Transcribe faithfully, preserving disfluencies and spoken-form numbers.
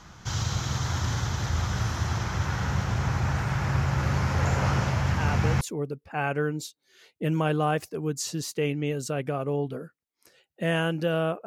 habits or the patterns in my life that would sustain me as I got older. And uh,